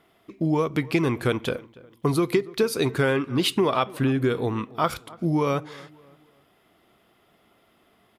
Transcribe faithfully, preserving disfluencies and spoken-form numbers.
Uhr beginnen könnte. Und so gibt es in Köln nicht nur Abflüge um acht Uhr,